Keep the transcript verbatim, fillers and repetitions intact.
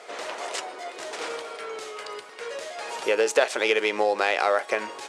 Yeah, there's definitely going to be more, mate, I reckon.